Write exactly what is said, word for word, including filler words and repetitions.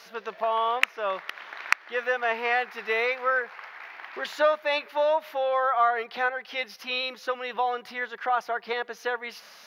with the Palms, so give them a hand today. We're we're so thankful for our Encounter Kids team, so many volunteers across our campus every